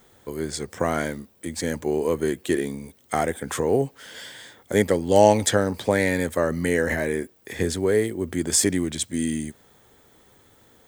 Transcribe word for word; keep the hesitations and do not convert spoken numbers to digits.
is a prime example of it getting out of control. I think the long-term plan, if our mayor had it his way, would be the city would just be